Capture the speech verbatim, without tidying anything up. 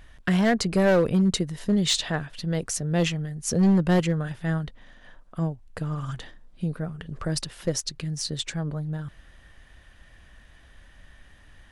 I had to go into the finished half to make some measurements, and in the bedroom I found... Oh, God, he groaned and pressed a fist against his trembling mouth.